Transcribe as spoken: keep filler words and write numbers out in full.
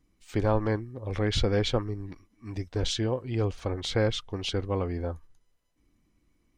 Finalment, el rei cedeix amb indignació i el francès conserva la vida.